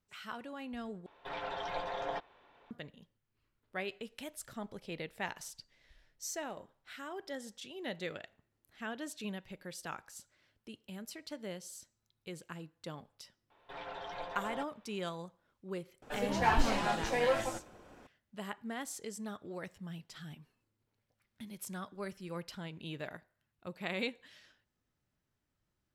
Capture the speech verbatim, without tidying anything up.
how do I know what company, right? It gets complicated fast. So how does Gina do it? How does Gina pick her stocks? The answer to this is I don't. I don't deal with any of that mess. That mess is not worth my time. And it's not worth your time either, okay?